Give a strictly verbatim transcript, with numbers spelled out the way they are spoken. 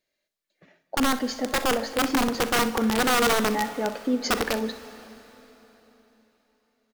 Kunagiste pagulaste esimese põlvkonna elujõuline ja aktiivse tegevus